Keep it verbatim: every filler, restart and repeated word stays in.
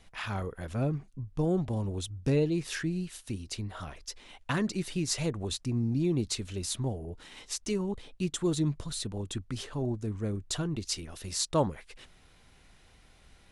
However, Bonbon was barely three feet in height, and if his head was diminutively small, still it was impossible to behold the rotundity of his stomach.